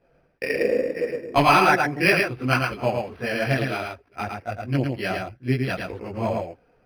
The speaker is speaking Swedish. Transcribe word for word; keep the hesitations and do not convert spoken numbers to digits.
Av alla konkurrenter som Apple har så ser jag hellre att, att, att Nokia lyckas och bra